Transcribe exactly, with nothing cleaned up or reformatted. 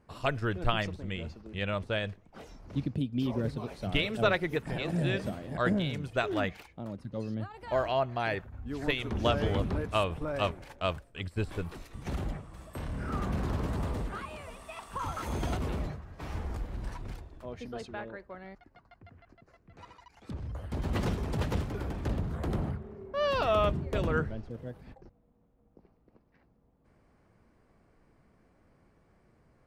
a hundred yeah, times me. You know what I'm saying? You could peek me aggressive. Sorry. Games that I could get tainted Sorry. are games that like I don't know what took over me. are on my same level of of, of of existence. Oh, she's like back right corner. Ah, pillar.